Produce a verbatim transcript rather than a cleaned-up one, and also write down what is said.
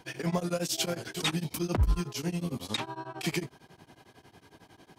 In my last track, don't be pull up in your dreams. Kick it.